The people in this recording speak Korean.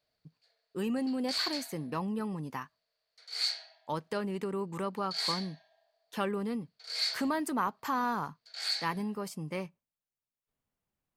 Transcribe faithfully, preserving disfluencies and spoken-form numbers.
의문문에 탈을 쓴 명령문이다. 어떤 의도로 물어보았건 결론은 그만 좀 아파 라는 것인데